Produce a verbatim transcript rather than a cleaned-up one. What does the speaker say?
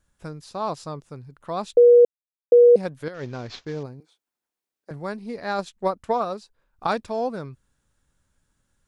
then saw something had crossed. He had very nice feelings, and when he asked what 'twas, I told him.